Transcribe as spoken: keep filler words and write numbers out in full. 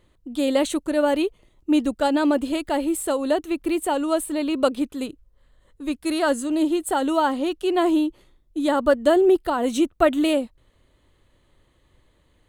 गेल्या शुक्रवारी मी दुकानामध्ये काही सवलत विक्री चालू असलेली बघितली. विक्री अजूनही चालू आहे की नाही याबद्दल मी काळजीत पडलेय.